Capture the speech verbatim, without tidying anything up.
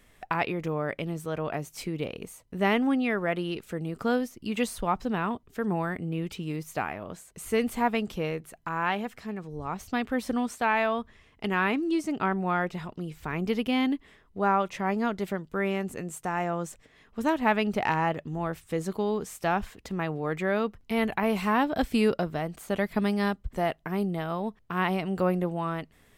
at your door in as little as two days. Then when you're ready for new clothes, you just swap them out for more new to you styles. Since having kids, I have kind of lost my personal style, and I'm using Armoire to help me find it again while trying out different brands and styles without having to add more physical stuff to my wardrobe. And I have a few events that are coming up that I know I am going to want